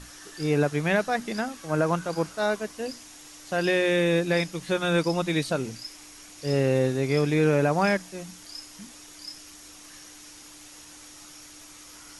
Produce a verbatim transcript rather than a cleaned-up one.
Y en la primera página, como en la contraportada, ¿cachai? Sale las instrucciones de cómo utilizarlo. Eh, de que es un libro de la muerte.